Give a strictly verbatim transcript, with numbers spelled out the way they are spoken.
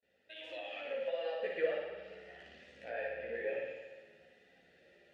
File out, pick you up. All right, here we go.